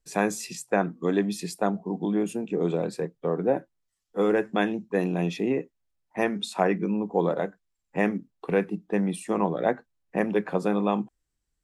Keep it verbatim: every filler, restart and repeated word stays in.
sen sistem, öyle bir sistem kurguluyorsun ki özel sektörde öğretmenlik denilen şeyi hem saygınlık olarak hem pratikte misyon olarak hem de kazanılan